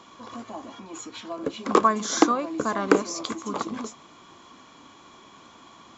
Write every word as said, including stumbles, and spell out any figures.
Большой королевский пудель.